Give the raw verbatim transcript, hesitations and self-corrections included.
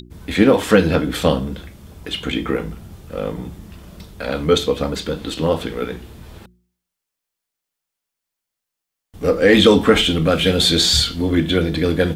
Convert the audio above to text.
If you're not friends having fun, it's pretty grim. Um, and most of our time is spent just laughing, really. That age-old question about Genesis, will we do anything together again?